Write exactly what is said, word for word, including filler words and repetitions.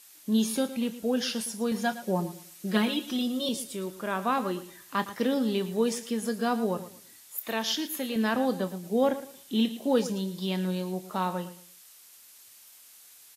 Несет ли Польша свой закон? Горит ли местью кровавой? Открыл ли в войске заговор? Страшится ли народов гор или козней Генуи лукавой?